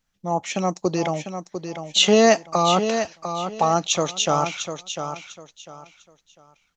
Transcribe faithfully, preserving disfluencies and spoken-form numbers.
मैं ऑप्शन आपको दे रहा हूँ ऑप्शन आपको दे रहा हूँ छह आठ आठ पाँच और चार और चार और चार